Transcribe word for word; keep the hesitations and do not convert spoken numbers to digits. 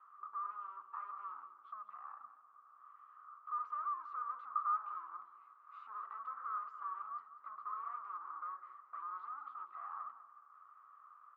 Brain I D keypad. For Assembly Server to clock in, she would enter her assigned employee I D number by using the keypad.